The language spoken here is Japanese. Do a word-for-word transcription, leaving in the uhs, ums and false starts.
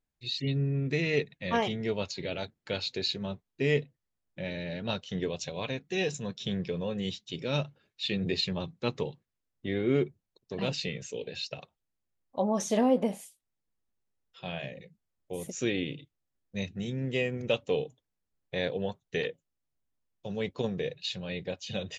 地震で、えーはい。金魚鉢が落下してしまって、えーまあ、金魚鉢が割れて、その金魚のにひきが死んでしまったということがはい。真相でした。面白いです。はい。こう、すつい、ね、人間だと、えー思って、思い込んでしまいがちなんで